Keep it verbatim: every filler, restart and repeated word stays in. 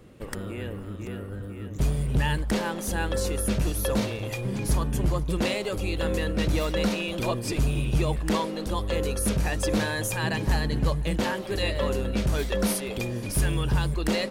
난 항상 실수투성이 서툰 것도 매력이라면 난 연예인 겁쟁이 욕먹는 거엔 익숙하지만 사랑하는 거엔 안 그래 어른이 헐됐지 스물하고 내